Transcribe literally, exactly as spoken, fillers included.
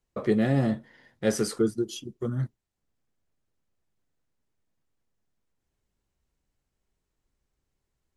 né? Essas coisas do tipo, né?